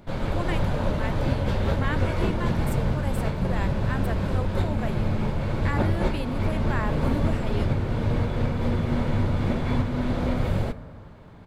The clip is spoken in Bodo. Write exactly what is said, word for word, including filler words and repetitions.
गनायथावनङा दि माबायदि माखासे फरायसाफोरा आनजादफोराव थगायो आरो बेनिफ्राय बारग'नोबो हायो।